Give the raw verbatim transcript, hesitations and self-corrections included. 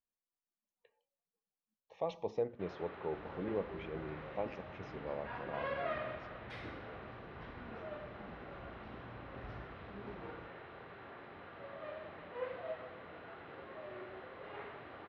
"Twarz posępnie słodką pochyliła ku ziemi, w palcach przesuwała kolana i ręce."